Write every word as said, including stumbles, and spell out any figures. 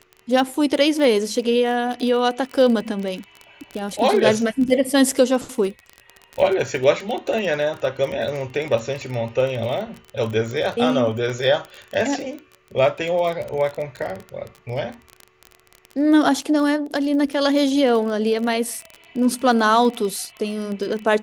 Já fui três vezes. Cheguei a ir ao Atacama também. Que é, acho que um dos Olha, lugares mais interessantes que eu já fui. olha, você gosta de montanha, né? Atacama é- não tem bastante montanha lá? É o deserto? Ah, não, o Tem. deserto. É é, sim. Lá tem o, A- o Aconcagua, não é? não, acho que não é ali naquela região. Ali é mais nos planaltos. Tem o- a parte